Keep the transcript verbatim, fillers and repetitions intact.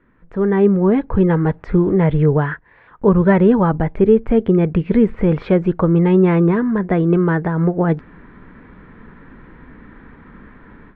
Tuna imwe kwina matu na riua. Urugari wambatirite nginya degree Celsius ikumi na inyanya mathaa-ini ma thaa mugwanja.